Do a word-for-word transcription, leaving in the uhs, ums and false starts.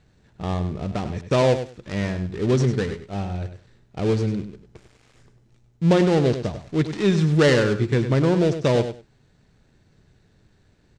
um, about myself, and it wasn't great. Uh, I wasn't my normal self, which is rare because my normal self